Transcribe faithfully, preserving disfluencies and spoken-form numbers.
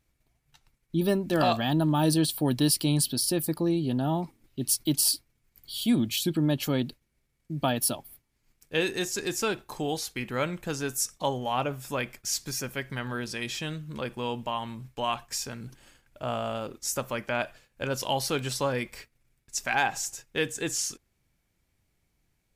Even there are oh. randomizers for this game specifically, you know? It's it's huge, Super Metroid by itself. It, it's it's a cool speedrun because it's a lot of like specific memorization, like little bomb blocks and uh, stuff like that. And it's also just like, it's fast. It's it's